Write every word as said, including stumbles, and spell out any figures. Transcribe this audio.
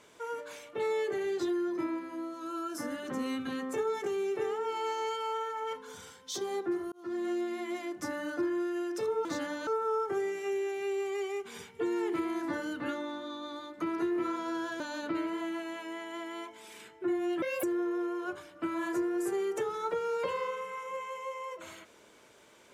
Le neige rose des matins d'hiver, j'aimerais te retrouver, le livre blanc qu'on ne voit jamais. Mais l'oiseau, l'oiseau s'est envolé.